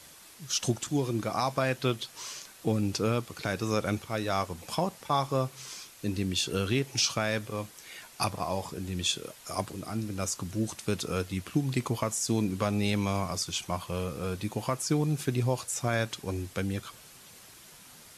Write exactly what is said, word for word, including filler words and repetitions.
Strukturen gearbeitet und äh, begleite seit ein paar Jahren Brautpaare, indem ich äh, Reden schreibe, aber auch indem ich äh, ab und an, wenn das gebucht wird, äh, die Blumendekoration übernehme. Also ich mache äh, Dekorationen für die Hochzeit und bei mir